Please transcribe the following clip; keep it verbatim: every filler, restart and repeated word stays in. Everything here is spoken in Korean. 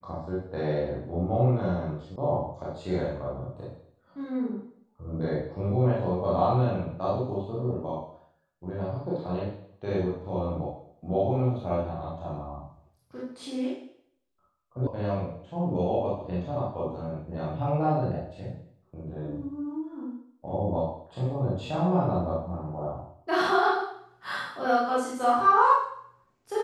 갔을 때 못 먹는 친구가 같이 여행 갔는데 음. 근데 궁금해서 그러니까 나는 나도 고수를 막 우리는 학교 다닐 때부터는 먹 먹으면서 자라지 않았잖아. 그치? 근데 그냥 처음 먹어 봐도 괜찮았거든. 그냥 향 나는 야채. 근데 음. 어 막 친구는 치약맛 난다고 하는 거야. 어 약간 진짜 화학